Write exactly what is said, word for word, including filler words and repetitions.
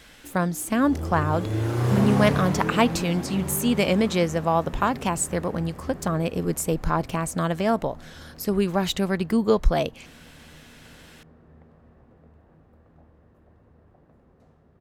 From SoundCloud, when you went onto iTunes, you'd see the images of all the podcasts there, but when you clicked on it, it would say podcast not available. So we rushed over to Google Play.